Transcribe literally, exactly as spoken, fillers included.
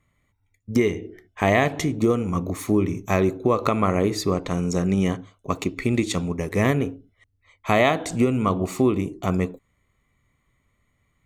Je, hayati John Magufuli alikuwa kama rais wa Tanzania kwa kipindi cha muda gani? Hayati John Magufuli ame